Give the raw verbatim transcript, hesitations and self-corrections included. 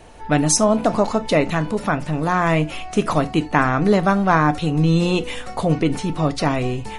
วรรณซ้อนต้องขอขอบใจท่านผู้ฟังทั้งหลายที่คอยติดตามและหวังว่าเพลงนี้คงเป็นที่พอใจ